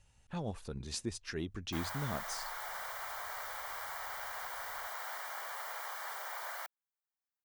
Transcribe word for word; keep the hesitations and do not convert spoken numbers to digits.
How often does this tree produce nuts?